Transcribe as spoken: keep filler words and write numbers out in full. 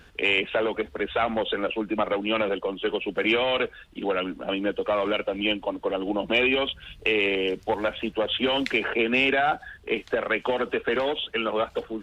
eh, es algo que expresamos en las últimas reuniones del Consejo Superior, y bueno, a mí me ha tocado hablar también con, con algunos medios, eh, por la situación que genera este recorte feroz en los gastos funcionales